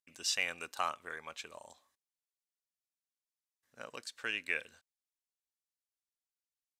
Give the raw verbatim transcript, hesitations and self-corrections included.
to sand the top very much at all. That looks pretty good.